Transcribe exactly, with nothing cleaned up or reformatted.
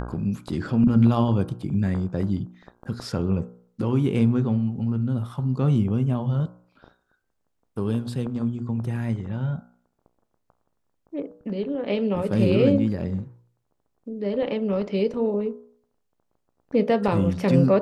cũng chị không nên lo về cái chuyện này, tại vì thật sự là đối với em với con con Linh đó là không có gì với nhau hết. Tụi em xem nhau như con trai vậy đó. Đấy là em Chị nói phải hiểu là thế. như vậy. Đấy là em nói thế thôi. Người ta bảo Thì chẳng chứ có